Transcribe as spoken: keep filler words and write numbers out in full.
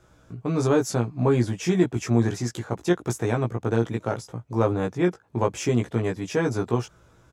Он называется «Мы изучили, почему из российских аптек постоянно пропадают лекарства». Главный ответ – вообще никто не отвечает за то, что